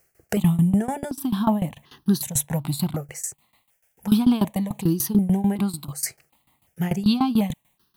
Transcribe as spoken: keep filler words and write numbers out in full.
pero no nos deja ver nuestros propios errores. Voy a leerte lo que dice Números doce. María y Aarón